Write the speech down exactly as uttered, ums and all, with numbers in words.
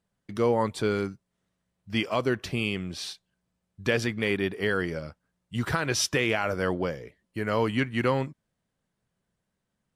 go onto the other team's designated area, you kind of stay out of their way. You know, you you don't